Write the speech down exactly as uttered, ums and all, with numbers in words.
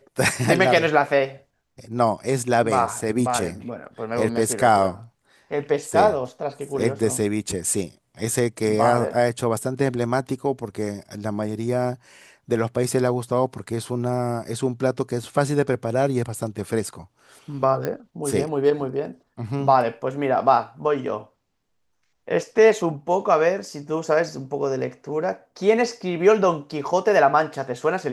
Dime La que no es B. la C. No, es la B, Va, vale, ceviche. bueno, pues me, El me sirve. Bueno, pescado, el sí. pescado, ostras, qué Es de curioso. ceviche, sí. Ese que ha, Vale. ha hecho bastante emblemático porque la mayoría de los países le ha gustado porque es una, es un plato que es fácil de preparar y es bastante fresco. Vale, muy bien, Sí. muy bien, muy bien. Ujú. Vale, pues mira, va, voy yo. Este es un poco, a ver si tú sabes un poco de lectura. ¿Quién escribió el Don Quijote de la Mancha? ¿Te suena ese